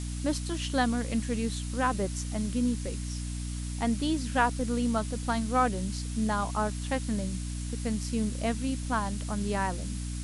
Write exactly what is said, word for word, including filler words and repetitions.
Mister Schlemmer introduced rabbits and guinea pigs, and these rapidly multiplying rodents now are threatening to consume every plant on the island.